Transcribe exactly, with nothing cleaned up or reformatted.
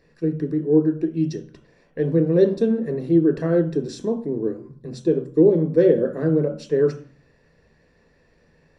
to be ordered to Egypt. And when Linton and he retired to the smoking room, instead of going there, I went upstairs